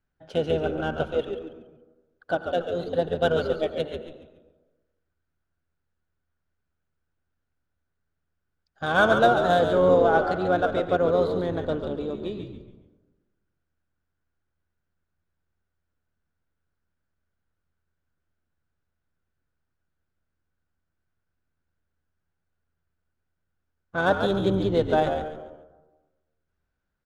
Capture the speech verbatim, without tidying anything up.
अच्छे से, वरना तो फिर कब तक दूसरे के भरोसे बैठे थे। हाँ मतलब जो आखिरी वाला पेपर होगा उसमें नकल थोड़ी होगी। हाँ तीन दिन की देता है।